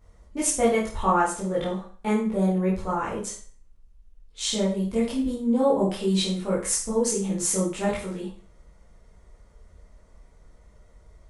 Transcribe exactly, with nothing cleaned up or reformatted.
Miss Bennet paused a little, and then replied, "Surely there can be no occasion for exposing him so dreadfully.